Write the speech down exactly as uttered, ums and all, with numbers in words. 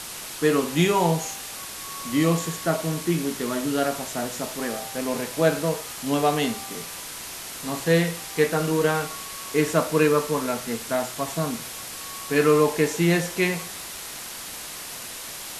Pero Dios, Dios está contigo y te va a ayudar a pasar esa prueba. Te lo recuerdo nuevamente. No sé qué tan dura esa prueba por la que estás pasando. Pero lo que sí es que